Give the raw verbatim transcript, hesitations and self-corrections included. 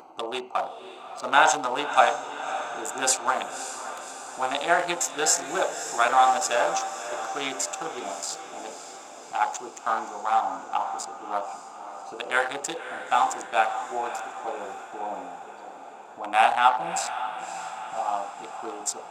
the lead pipe. So imagine the lead pipe is this ring. When the air hits this lip right on this edge, it creates turbulence, and it actually turns around the opposite direction. So the air hits it and it bounces back towards the coil that's blowing it. When that happens, uh, it creates a